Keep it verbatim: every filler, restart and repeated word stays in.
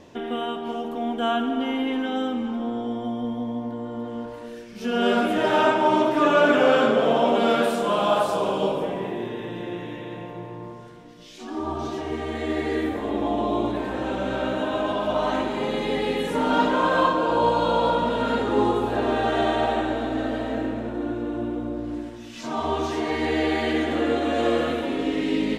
Pas pour condamner le monde, je viens pour que le monde soit sauvé. Changez vos cœurs, croyez à l'amour de nouvelle. Changez de vie.